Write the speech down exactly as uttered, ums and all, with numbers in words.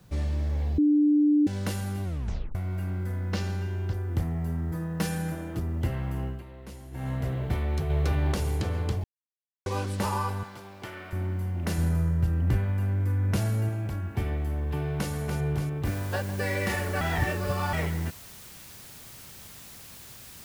At the end of the light.